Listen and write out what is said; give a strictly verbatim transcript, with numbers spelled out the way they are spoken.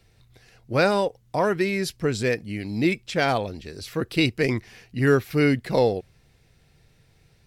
Well, R Vs present unique challenges for keeping your food cold.